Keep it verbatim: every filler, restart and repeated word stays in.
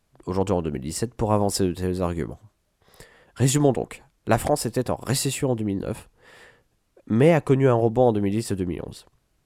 aujourd'hui en deux mille dix-sept, pour avancer de tels arguments. Résumons donc. La France était en récession en deux mille neuf, mais a connu un rebond en deux mille dix et deux mille onze.